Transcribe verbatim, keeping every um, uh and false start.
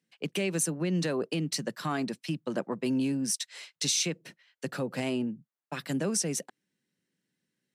It gave us a window into the kind of people that were being used to ship the cocaine back in those days.